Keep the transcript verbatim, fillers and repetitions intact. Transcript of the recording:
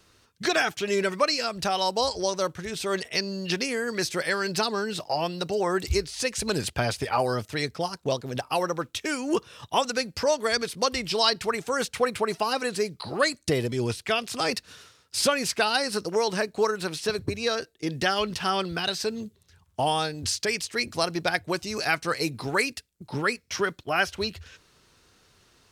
Good afternoon, everybody. I'm Todd Alba, along with our producer and engineer, Mister Aaron Summers, on the board. It's six minutes past the hour of three o'clock. Welcome into hour number two of the big program. It's Monday, July twenty-first, twenty twenty-five, and it's a great day to be a Wisconsinite. Sunny skies at the world headquarters of Civic Media in downtown Madison on State Street. Glad to be back with you after a great, great trip last week.